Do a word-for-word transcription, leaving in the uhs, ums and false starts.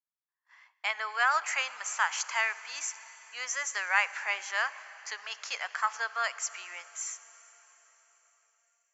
And a well-trained massage therapist uses the right pressure to make it a comfortable experience.